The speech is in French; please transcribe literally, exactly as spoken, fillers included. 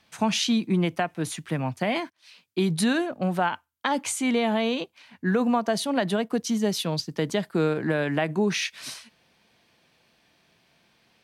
franchi une étape supplémentaire. Et deux, on va accélérer l'augmentation de la durée de cotisation. C'est-à-dire que le, la gauche